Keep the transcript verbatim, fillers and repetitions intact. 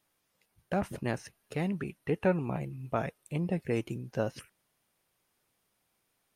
Toughness can be determined by integrating the